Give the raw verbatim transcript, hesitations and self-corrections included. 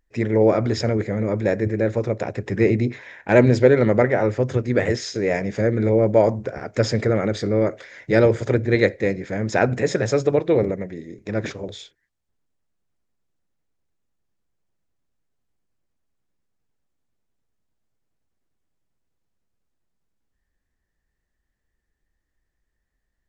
كتير اللي هو قبل ثانوي كمان وقبل اعدادي، اللي هي الفتره بتاعت ابتدائي دي. انا بالنسبه لي لما برجع على الفتره دي بحس يعني فاهم اللي هو بقعد ابتسم كده مع نفسي اللي هو يا لو الفتره دي رجعت تاني. فاهم ساعات بتحس الاحساس ده برضو ولا ما بيجيلكش خالص؟